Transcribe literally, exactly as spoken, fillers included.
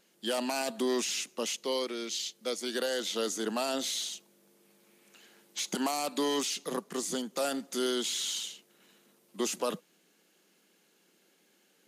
e amados pastores das igrejas irmãs, estimados representantes dos partidos